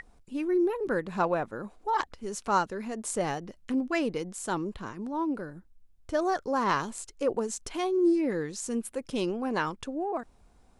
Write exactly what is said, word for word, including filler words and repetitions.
He remembered, however, what his father had said, and waited some time longer, till at last it was ten years since the king went out to war.